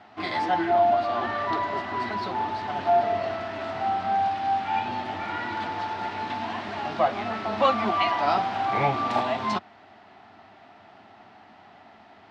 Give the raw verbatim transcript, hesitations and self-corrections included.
계산을 넘어서 산속으로 사라진다고 해요. 우박이, 우박이 오니까. 어.